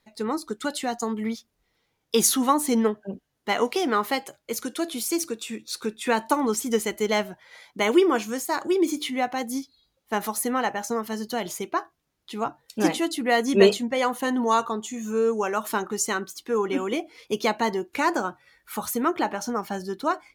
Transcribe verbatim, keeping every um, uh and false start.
exactement ce que toi tu attends de lui. Et souvent c'est non. Mmh. Ben ok, mais en fait, est-ce que toi tu sais ce que tu, ce que tu attends aussi de cet élève? Ben oui, moi je veux ça. Oui, mais si tu lui as pas dit, enfin forcément la personne en face de toi, elle sait pas, tu vois. Ouais. Si tu, vois, tu lui as dit, mais... ben tu me payes en fin de mois quand tu veux, ou alors enfin que c'est un petit peu olé olé, et qu'il n'y a pas de cadre, forcément que la personne en face de toi,